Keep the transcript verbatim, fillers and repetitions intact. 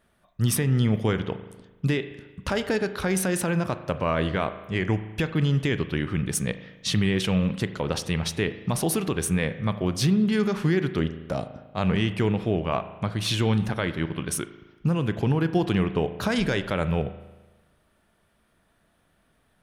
にせんにんを超えると。で、大会が開催されなかった場合がろっぴゃくにん程度というふうにですね、シミュレーション結果を出していまして、まあ、そうするとですね、まあ、こう人流が増えるといったあの影響の方がまあ非常に高いということです。なのでこのレポートによると、海外からの